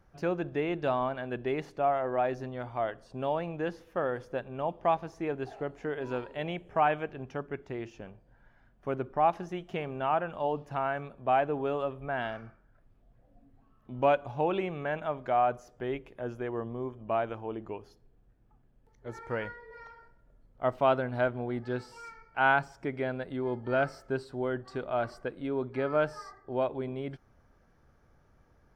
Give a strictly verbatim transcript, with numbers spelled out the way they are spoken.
till the day dawn and the day star arise in your hearts, knowing this first, that no prophecy of the Scripture is of any private interpretation. For the prophecy came not in old time by the will of man, but holy men of God spake as they were moved by the Holy Ghost. Let's pray. Our Father in heaven, we just ask again that you will bless this word to us, that you will give us what we need.